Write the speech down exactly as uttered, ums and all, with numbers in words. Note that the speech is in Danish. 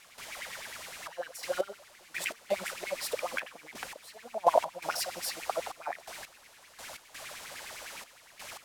og havde taget en beslutning for længst om, at hun ville begå selvmord, og hun var sådan set godt på vej.